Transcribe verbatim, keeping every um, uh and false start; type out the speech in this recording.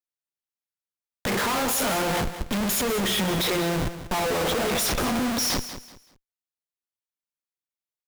because of in solution to all of life's problems.